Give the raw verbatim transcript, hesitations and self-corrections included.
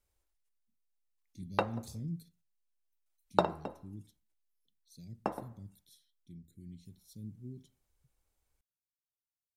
Die waren krank, die waren tot, sagt, verbackt dem König jetzt sein Brot.